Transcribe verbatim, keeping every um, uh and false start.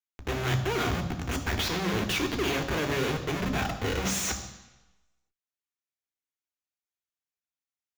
Actually, truly, I've got to really think about this.